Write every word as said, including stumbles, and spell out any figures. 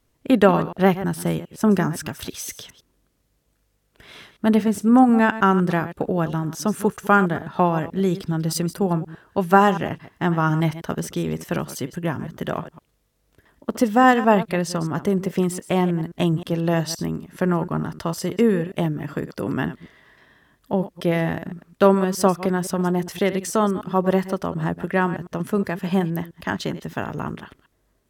idag räknar sig som ganska frisk. Men det finns många andra på Åland som fortfarande har liknande symptom och värre än vad Anette har beskrivit för oss i programmet idag. Och tyvärr verkar det som att det inte finns en enkel lösning för någon att ta sig ur M E-sjukdomen. Och eh, de sakerna som Anette Fredriksson har berättat om här i programmet, de funkar för henne, kanske inte för alla andra.